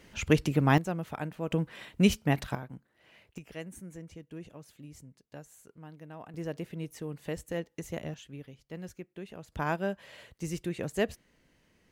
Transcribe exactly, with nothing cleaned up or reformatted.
sprich die gemeinsame Verantwortung, nicht mehr tragen. Die Grenzen sind hier durchaus fließend. Dass man genau an dieser Definition festhält, ist ja eher schwierig. Denn es gibt durchaus Paare, die sich durchaus selbst